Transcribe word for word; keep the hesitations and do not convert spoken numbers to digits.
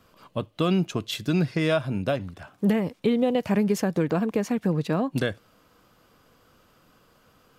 어떤 조치든 해야 한다입니다. 네, 일면의 다른 기사들도 함께 살펴보죠. 네.